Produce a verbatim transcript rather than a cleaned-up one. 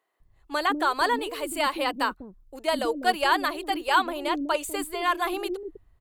मला कामाला निघायचे आहे आता! उद्या लवकर या नाहीतर या महिन्यात पैसेच देणार नाही मी तु